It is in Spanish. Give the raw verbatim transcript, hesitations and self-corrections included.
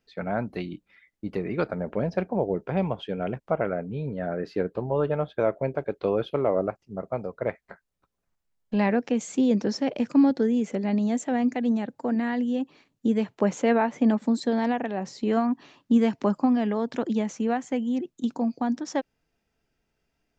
impresionante. Y, y te digo, también pueden ser como golpes emocionales para la niña. De cierto modo, ya no se da cuenta que todo eso la va a lastimar cuando crezca. Claro que sí, entonces es como tú dices, la niña se va a encariñar con alguien y después se va si no funciona la relación y después con el otro y así va a seguir y con cuánto se